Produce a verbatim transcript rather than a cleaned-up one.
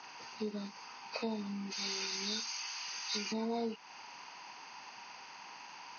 irakombanya igaragambiriye